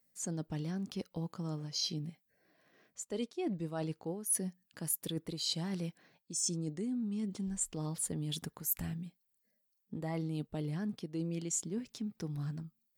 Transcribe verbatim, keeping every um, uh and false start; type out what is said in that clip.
на полянке около лощины. Старики отбивали косы, костры трещали, и синий дым медленно стлался между кустами. Дальние полянки дымились легким туманом.